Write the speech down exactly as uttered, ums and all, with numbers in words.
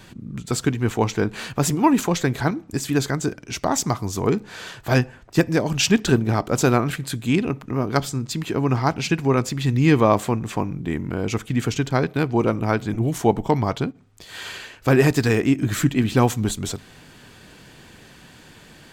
Das könnte ich mir vorstellen. Was ich mir immer noch nicht vorstellen kann, ist, wie das Ganze Spaß machen soll, weil die hatten ja auch einen Schnitt drin gehabt, als er dann anfing zu gehen, und da gab es einen ziemlich irgendwo einen harten Schnitt, wo er dann ziemlich in der Nähe war von, von dem äh, Geoff Keighley-Verschnitt halt, ne, wo er dann halt den Hoch vorbekommen hatte, weil er hätte da ja eh, gefühlt ewig laufen müssen, bis er